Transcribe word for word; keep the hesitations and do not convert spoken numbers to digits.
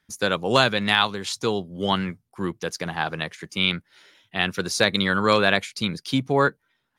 instead of eleven. Now there's still one group that's going to have an extra team. And for the second year in a row, that extra team is Keyport.